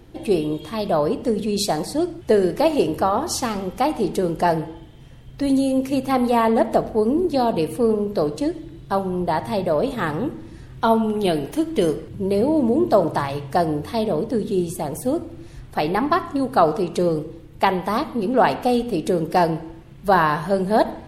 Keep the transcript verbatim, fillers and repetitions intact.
Chuyện thay đổi tư duy sản xuất từ cái hiện có sang cái thị trường cần. Tuy nhiên khi tham gia lớp tập huấn do địa phương tổ chức, ông đã thay đổi hẳn. Ông nhận thức được nếu muốn tồn tại cần thay đổi tư duy sản xuất, phải nắm bắt nhu cầu thị trường, canh tác những loại cây thị trường cần, và hơn hết